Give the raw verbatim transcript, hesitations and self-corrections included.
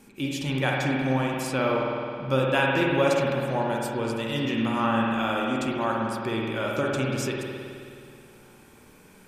Each team got two points. So, but that big Western performance was the engine behind uh, U T Martin's big uh, thirteen to six